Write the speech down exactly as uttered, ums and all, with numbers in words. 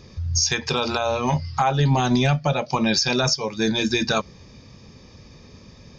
se trasladó a Alemania para ponerse a las órdenes de Daud.